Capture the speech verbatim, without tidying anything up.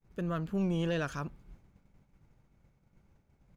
เป็นวันพรุ่งนี้เลยเหรอครับ